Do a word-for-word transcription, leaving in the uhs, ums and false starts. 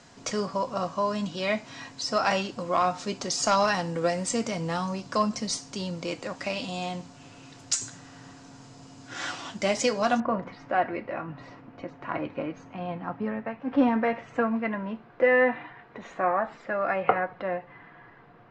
two hole, a hole in here. So I rub with the salt and rinse it, and now we're going to steam it. Okay, and that's it. What I'm going to start with, um just tie it, guys, and I'll be right back. Okay, I'm back. So I'm gonna make the the sauce. So I have the